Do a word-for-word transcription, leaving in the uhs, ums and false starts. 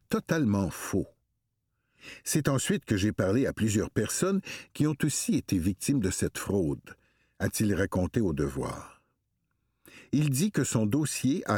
Totalement faux. C'est ensuite que j'ai parlé à plusieurs personnes qui ont aussi été victimes de cette fraude, a-t-il raconté au Devoir. Il dit que son dossier a